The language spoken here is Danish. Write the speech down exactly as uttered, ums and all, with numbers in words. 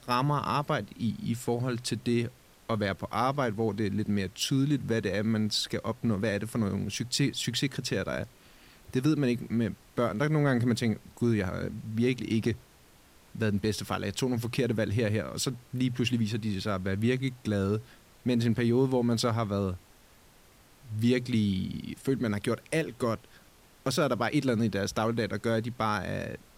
rammer arbejde i, i forhold til det at være på arbejde, hvor det er lidt mere tydeligt, hvad det er, man skal opnå, hvad er det for nogle succes, succeskriterier, der er. Det ved man ikke med børn. Der nogle gange kan man tænke, gud, jeg har virkelig ikke været den bedste fejl. Jeg tog nogle forkerte valg her og her, og så lige pludselig viser de sig at være virkelig glade. Mens en periode, hvor man så har været virkelig følt, man har gjort alt godt, og så er der bare et eller andet i deres dagligdag, der gør, at de bare er